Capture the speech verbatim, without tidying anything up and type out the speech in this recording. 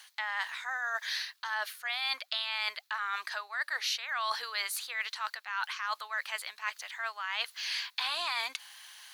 uh, her uh, friend and um, co-worker Cheryl, who is here to talk about how the work has impacted her life. And